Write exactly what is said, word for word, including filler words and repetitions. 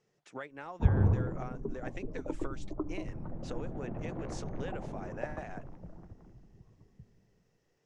right now they're they're, uh, they're I think they're the first in, so it would it would solidify that.